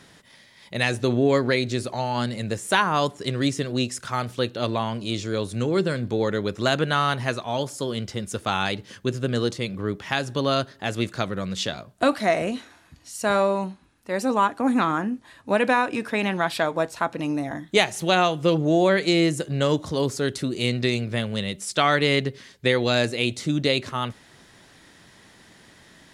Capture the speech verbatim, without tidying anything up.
And as the war rages on in the South, in recent weeks, conflict along Israel's northern border with Lebanon has also intensified with the militant group Hezbollah, as we've covered on the show. Okay, so there's a lot going on. What about Ukraine and Russia? What's happening there? Yes, well, the war is no closer to ending than when it started. There was a two-day conflict